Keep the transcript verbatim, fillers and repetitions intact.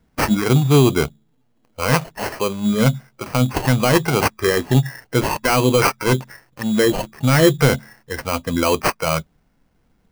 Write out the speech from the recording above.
führen würde. Rechts von mir befand sich ein weiteres Pärchen, das darüber stritt, in welche Kneipe es nach dem Lautstark